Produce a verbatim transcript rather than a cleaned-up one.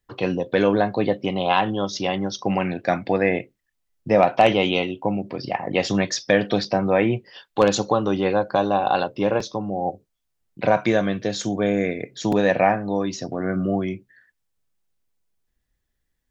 porque el de pelo blanco ya tiene años y años como en el campo de, de batalla y él como pues ya, ya es un experto estando ahí. Por eso cuando llega acá a la, a la Tierra es como rápidamente sube, sube de rango y se vuelve muy...